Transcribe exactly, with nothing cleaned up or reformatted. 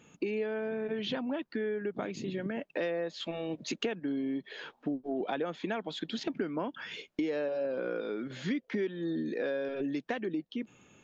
Et euh, j'aimerais que le Paris Saint-Germain ait son ticket de, pour aller en finale, parce que tout simplement, et, euh, vu que euh, l'état de l'équipe